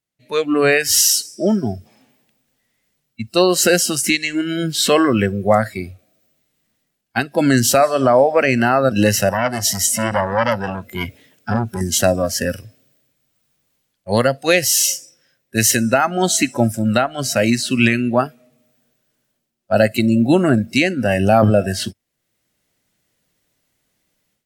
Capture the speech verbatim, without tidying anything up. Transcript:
El pueblo es uno y todos esos tienen un solo lenguaje. Han comenzado la obra y nada les hará desistir ahora de lo que han pensado hacer. Ahora pues, descendamos y confundamos ahí su lengua para que ninguno entienda el habla de su